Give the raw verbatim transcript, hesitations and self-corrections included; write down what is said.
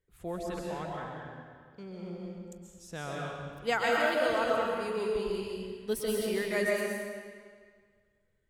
force it upon her. Mm. So yeah, I feel like a lot of the review will be listening to your guys'